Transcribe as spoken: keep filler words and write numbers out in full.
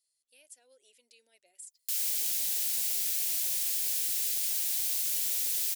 Yet I will even do my best.